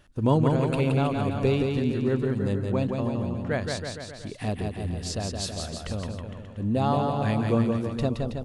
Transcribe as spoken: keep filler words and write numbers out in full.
The moment I came out, I bathed in the river and then went home and dressed, he added in a satisfied tone. And now I am going to the temple.